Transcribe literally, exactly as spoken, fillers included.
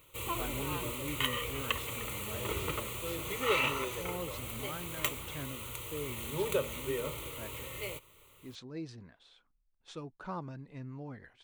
by one of the leading jurists in the United States. The cause of nine out of ten of the failures is laziness, so common in lawyers.